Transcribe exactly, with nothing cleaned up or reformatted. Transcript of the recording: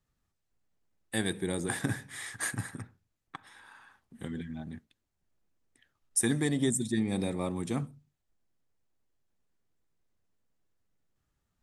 Evet, biraz da öyle yani. Senin beni gezdireceğin yerler var mı hocam?